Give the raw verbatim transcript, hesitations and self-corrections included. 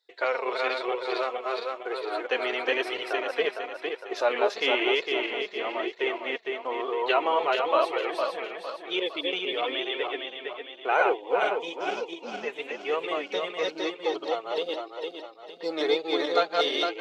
Impresionante, miren, es algo que efectivamente nos llama y definitivamente, claro, y definitivamente es importante tener en cuenta que